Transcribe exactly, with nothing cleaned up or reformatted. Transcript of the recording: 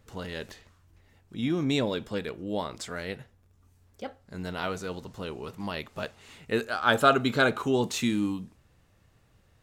play it. You and me only played it once, right? Yep. And then I was able to play it with Mike. But it, I thought it'd be kind of cool to